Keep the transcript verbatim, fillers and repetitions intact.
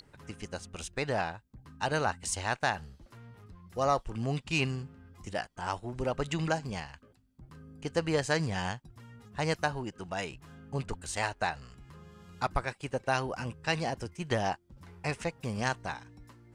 aktivitas bersepeda adalah kesehatan. Walaupun mungkin tidak tahu berapa jumlahnya, kita biasanya hanya tahu itu baik untuk kesehatan. Apakah kita tahu angkanya atau tidak, efeknya nyata.